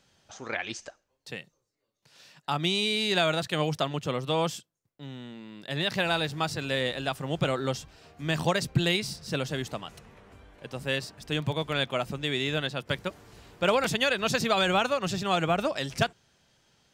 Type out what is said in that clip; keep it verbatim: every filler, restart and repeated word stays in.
surrealista. Sí. A mí la verdad es que me gustan mucho los dos. Mm, en línea general es más el de, el de Afromu, pero los mejores plays se los he visto a Matt. Entonces estoy un poco con el corazón dividido en ese aspecto. Pero bueno, señores, no sé si va a haber bardo, no sé si no va a haber bardo. El chat